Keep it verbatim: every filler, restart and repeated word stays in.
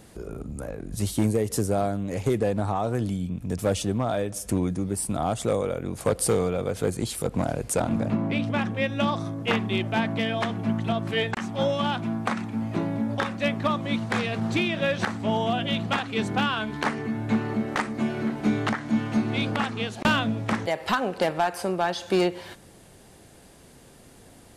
sich gegenseitig zu sagen, hey, deine Haare liegen. Das war schlimmer als du, du bist ein Arschloch oder du Fotze oder was weiß ich, was man alles sagen kann. Ich mach mir ein Loch in die Backe und einen Knopf ins Ohr. Und dann komm ich mir tierisch vor. Ich mach jetzt Punk. Ich mach jetzt Punk. Der Punk, der war zum Beispiel